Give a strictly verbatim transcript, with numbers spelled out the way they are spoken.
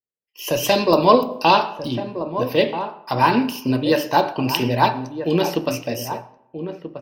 S'assembla molt a i, de fet, abans n'havia estat considerat una subespècie.